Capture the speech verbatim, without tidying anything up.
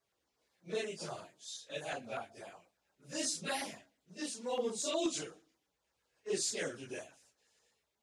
many times and hadn't backed down. This man, this Roman soldier, is scared to death.